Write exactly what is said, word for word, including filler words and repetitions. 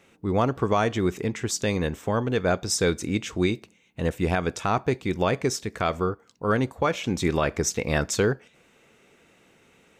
We want to provide you with interesting and informative episodes each week, and if you have a topic you'd like us to cover or any questions you'd like us to answer,